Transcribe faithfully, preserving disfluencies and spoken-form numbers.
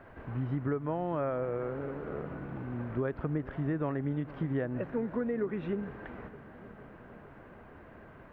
visiblement euh, doit être maîtrisé dans les minutes qui viennent. Est-ce qu'on connaît l'origine ?